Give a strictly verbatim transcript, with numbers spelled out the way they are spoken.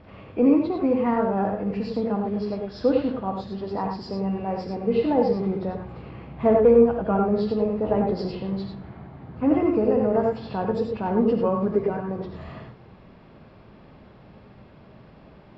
In India, we have uh, interesting companies like Social Corps, which is accessing, analyzing and visualizing data, helping governments to make the right decisions. Even in Kerala, a lot of startups are trying to work with the government